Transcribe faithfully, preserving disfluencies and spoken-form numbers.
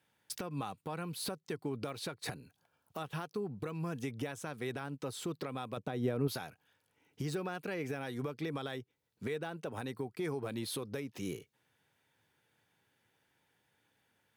वास्तवमा परम सत्यको दर्शक छन्। अथातो ब्रह्म जिज्ञासा वेदान्त सूत्रमा बताइएअनुसार हिजो मात्र एकजना युवकले मलाई वेदान्त भनेको के हो भनी सोध्दै थिए।